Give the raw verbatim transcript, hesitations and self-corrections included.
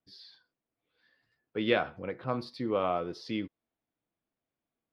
But yeah, when it comes to uh, the C